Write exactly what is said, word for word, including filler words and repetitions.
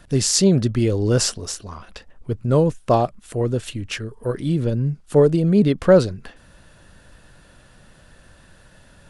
They seem to be a listless lot, with no thought for the future or even for the immediate present.